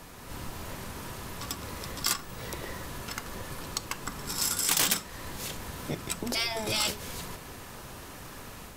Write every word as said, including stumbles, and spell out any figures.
全然